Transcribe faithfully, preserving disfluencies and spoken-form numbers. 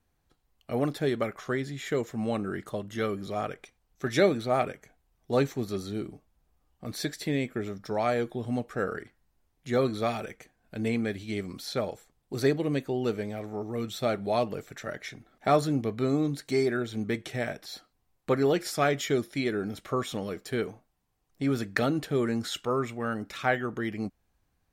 I want to tell you about a crazy show from Wondery called Joe Exotic. For Joe Exotic, life was a zoo. On sixteen acres of dry Oklahoma prairie, Joe Exotic, a name that he gave himself, was able to make a living out of a roadside wildlife attraction, housing baboons, gators, and big cats. But he liked sideshow theater in his personal life too. He was a gun-toting, spurs-wearing, tiger-breeding